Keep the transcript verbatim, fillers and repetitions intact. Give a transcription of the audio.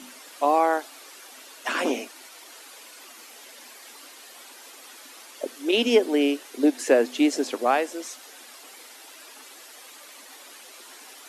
are dying. Immediately, Luke says, Jesus arises.